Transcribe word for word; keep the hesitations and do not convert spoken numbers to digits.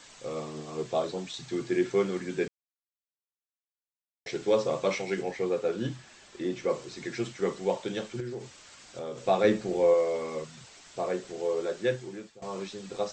Euh, par exemple, si tu es au téléphone, au lieu d'être chez toi, ça va pas changer grand-chose à ta vie. Et tu vas, c'est quelque chose que tu vas pouvoir tenir tous les jours. Euh, pareil pour, euh, pareil pour euh, la diète, au lieu de faire un régime drastique.